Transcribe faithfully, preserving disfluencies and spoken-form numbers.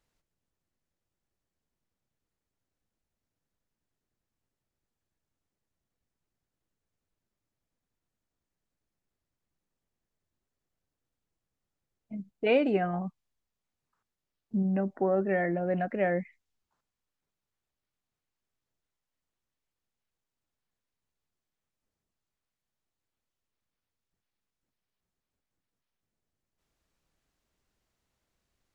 ¿En serio? No puedo creerlo, de no creer.